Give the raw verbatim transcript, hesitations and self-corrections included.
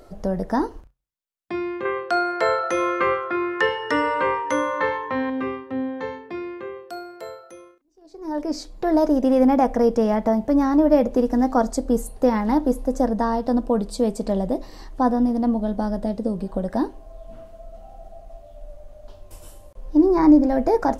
എടുക്കാം. നിങ്ങൾക്ക് ഇഷ്ടമുള്ള രീതിയിൽ ഇതിനെ ഡെക്കറേറ്റ് ചെയ്യാം കേട്ടോ. ഇപ്പോൾ ഞാനിവിടെ എടുത്തിരിക്കുന്നത് കുറച്ച് പിസ്തയാണ്. പിസ്ത ചെറുതായിട്ടൊന്ന് പൊടിച്ച് വെച്ചിട്ടുള്ളത്. അപ്പോൾ അതൊന്ന് ഇതിൻ്റെ മുകൾ ഭാഗത്തായിട്ട് തൂക്കി കൊടുക്കാം. ഇനി ഞാൻ ഇതിലോട്ട് കുറച്ച്